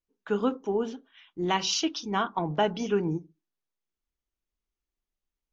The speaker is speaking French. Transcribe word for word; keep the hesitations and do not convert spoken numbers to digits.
que repose la Shekhina en Babylonie.